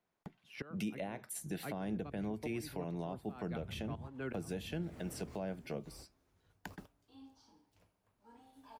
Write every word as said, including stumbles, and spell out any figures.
The Acts define the penalties for unlawful production, possession, and supply of drugs.